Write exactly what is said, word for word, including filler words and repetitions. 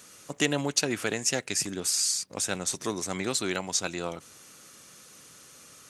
No tiene mucha diferencia que si los, o sea, nosotros los amigos hubiéramos salido a